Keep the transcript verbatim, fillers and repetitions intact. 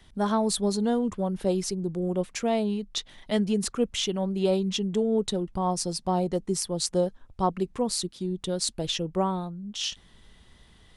The house was an old one facing the Board of Trade, and the inscription on the ancient door told passers-by that this was the Public Prosecutor's Special Branch.